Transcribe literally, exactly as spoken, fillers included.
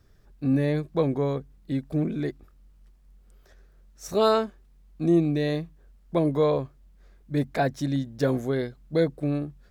Nne kpongho ikunle, sra ni nne kpongho be kachili janvuɛ kpɛkun